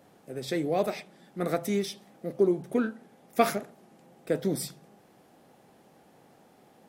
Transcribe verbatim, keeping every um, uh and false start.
هذا شيء واضح، ما نغطيش ونقوله بكل فخر كتونسي.